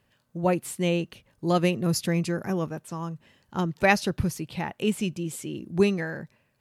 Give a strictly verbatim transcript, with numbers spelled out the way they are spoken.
Whitesnake, Love Ain't No Stranger. I love that song. Um, Faster Pussycat, A C D C, Winger,